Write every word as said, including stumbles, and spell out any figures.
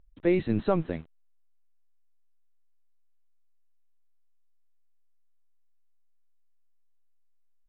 Space in something.